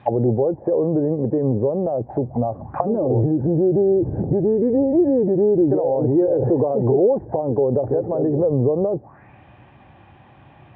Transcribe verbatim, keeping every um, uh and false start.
Aber du wolltest ja unbedingt mit dem Sonderzug nach Pankow. Genau, hier ist sogar Großpankow und da fährt man nicht mit dem Sonderzug.